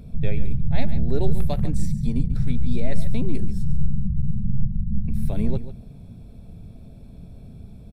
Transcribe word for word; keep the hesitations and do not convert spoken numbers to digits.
Lady, I have little fucking skinny, creepy ass fingers. And funny look.